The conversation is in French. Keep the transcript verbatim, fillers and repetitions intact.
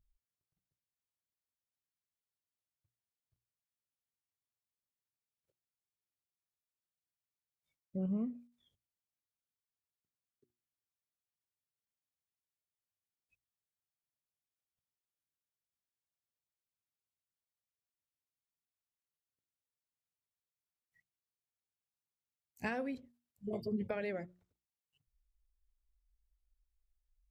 Mhm. Ah oui, j'ai entendu parler, ouais.